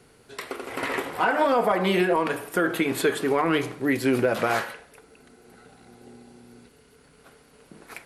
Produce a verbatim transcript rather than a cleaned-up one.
I don't know if I need it on the thirteen sixty-one. Let me resume that back.